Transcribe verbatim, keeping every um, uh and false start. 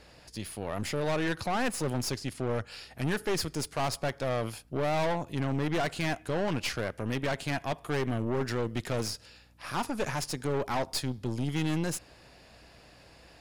sixty-four. I'm sure a lot of your clients live on sixty-four, and you're faced with this prospect of, well, you know, maybe I can't go on a trip, or maybe I can't upgrade my wardrobe because half of it has to go out to believing in this